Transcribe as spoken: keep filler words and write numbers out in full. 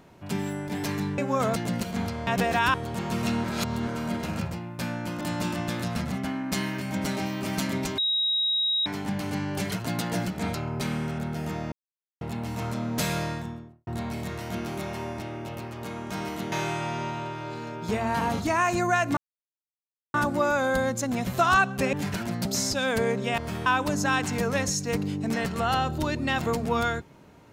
World that I Yeah, yeah, you read my, my words and you thought they were absurd. Yeah, I was idealistic and that love would never work.